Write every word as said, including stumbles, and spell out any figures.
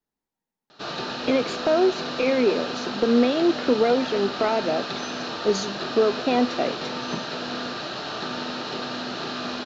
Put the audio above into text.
In exposed areas, the main corrosion product is brochantite.